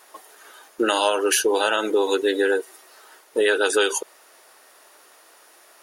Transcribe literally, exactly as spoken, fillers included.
ناهار رو شوهرم به عهده گرفت و یه غذای خودش